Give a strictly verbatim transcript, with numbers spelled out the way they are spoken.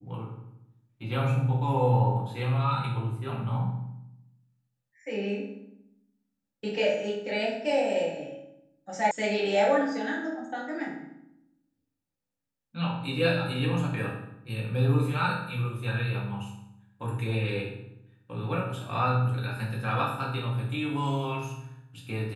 Bueno, iríamos un poco, se llama evolución, ¿no? Sí. ¿Y que y crees que, o sea, seguiría evolucionando constantemente? No, iría, iríamos a peor. Y en vez de evolucionar, evolucionaríamos. Porque, porque bueno, pues ahora pues, la gente trabaja, tiene objetivos, pues quiere